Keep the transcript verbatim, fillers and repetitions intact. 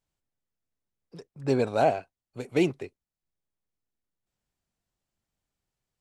De, de verdad, ve- veinte.